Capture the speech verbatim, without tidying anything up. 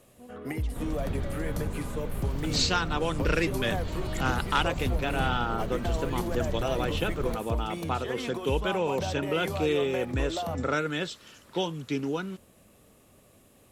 Sant a bon ritme, uh, ara que encara doncs, estem en temporada baixa per una bona part del sector, però sembla que més res més continuen